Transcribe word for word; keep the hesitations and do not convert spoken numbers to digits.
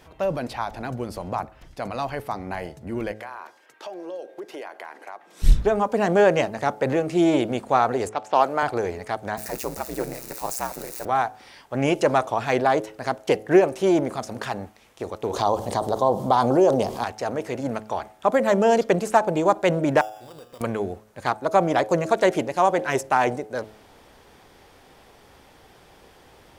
ดร.บัญชาธนบุญสมบัติจะมาเล่าให้ฟังในยูเลกาท่องโลกวิทยาการครับเรื่องออปเพนไฮเมอร์เนี่ยนะครับเป็นเรื่องที่มีความละเอียดซับซ้อนมากเลยนะครับนะใครชมภาพยนตร์เนี่ยจะพอทราบเลยแต่ว่าวันนี้จะมาขอไฮไลท์นะครับเจ็ดเรื่องที่มีความสำคัญเกี่ยวกับตัวเขานะครับแล้วก็บางเรื่องเนี่ยอาจจะไม่เคยได้ยินมาก่อนออปเพนไฮเมอร์นี่เป็นที่ทราบกันดีว่าเป็นบิดาของระเบิดปรมาณูนะครับแล้วก็มีหลายคนยังเข้าใจผิดนะครับว่าเป็นไอน์สไตน์